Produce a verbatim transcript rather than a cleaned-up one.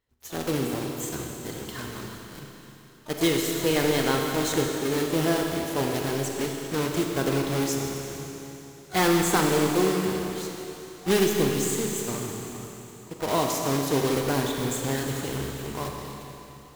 Trading våldsamt i den kalla natten. Ett ljussken nedanför sluttningen till höger fångade hennes blick när hon tittade mot horisonten. En samling bunkers. Nu visste hon precis vad hon var. Och på avstånd såg hon det bärstensträd i skenet från gatan.